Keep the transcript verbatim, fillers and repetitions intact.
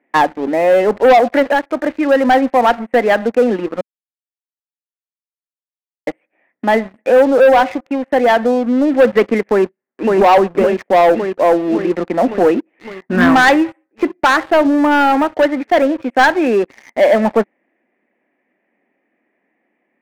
né? Eu, eu, eu, eu acho que eu prefiro ele mais em formato de seriado do que em livro. Mas eu, eu acho que o seriado, não vou dizer que ele foi, foi igual, idêntico ao, ao foi, livro, que não foi, não. Mas te passa uma, uma coisa diferente, sabe? É uma coisa